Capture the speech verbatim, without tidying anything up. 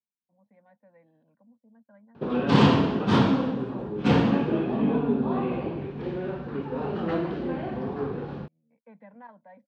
¿Cómo se llama ese del, cómo se llama esta vaina? Eternauta, ahí está.